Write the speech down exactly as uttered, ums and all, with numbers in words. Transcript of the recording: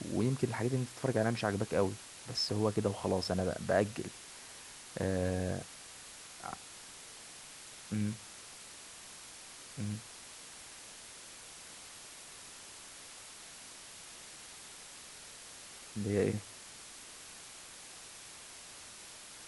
ويمكن الحاجات اللي انت تتفرج عليها مش عاجباك قوي، بس هو كده وخلاص انا ب- بأجل. آه... مم. مم. اللي هي ايه؟